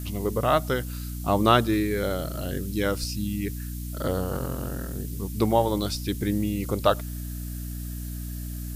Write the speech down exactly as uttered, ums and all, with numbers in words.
можна вибирати, а в Наді є всі е, домовленості, прямі контакти.